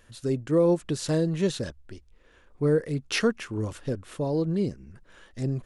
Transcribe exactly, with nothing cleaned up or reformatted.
as they drove to San Giuseppe, where a church roof had fallen in and